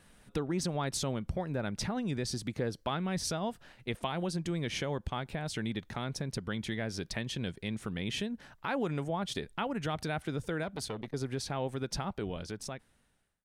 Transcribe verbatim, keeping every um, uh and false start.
The reason why it's so important that I'm telling you this is because by myself, if I wasn't doing a show or podcast or needed content to bring to your guys' attention of information, I wouldn't have watched it. I would have dropped it after the third episode because of just how over the top it was. It's like,